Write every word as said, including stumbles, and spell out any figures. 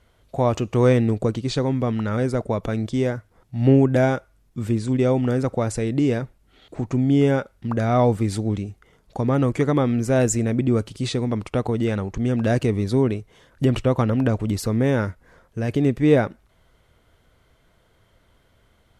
kwa watoto wenu, kuhakikisha kwamba mnaweza kuwapangia muda vizuri au mnaweza kuwasaidia kutumia muda wao vizuri. Kwa maana ukiwa kama mzazi inabidi uhakikishe kwamba mtoto wako je anatumia muda wake vizuri, je mtoto wako ana muda wa kujisomea, lakini pia